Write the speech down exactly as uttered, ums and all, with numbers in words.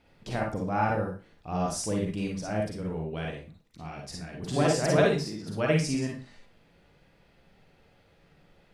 cap the latter uh, slate of games, I have to go to a wedding uh, tonight. Which is wedding, wedding season. It's wedding season.